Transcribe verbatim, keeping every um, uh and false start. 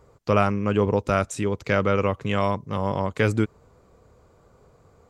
talán nagyobb rotációt kell belerakni a, a, a kezdő